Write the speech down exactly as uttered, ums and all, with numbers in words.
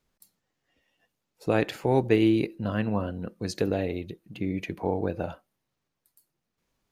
Flight four B nine one was delayed due to poor weather.